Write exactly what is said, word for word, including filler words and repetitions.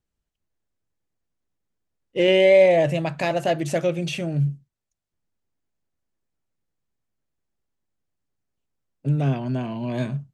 É, tem uma cara, sabe, de século vinte e um. Não, não, é.